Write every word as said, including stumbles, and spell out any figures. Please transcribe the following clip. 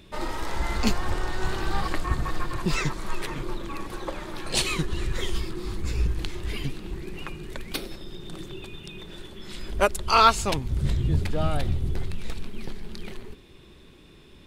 That's awesome. He just died.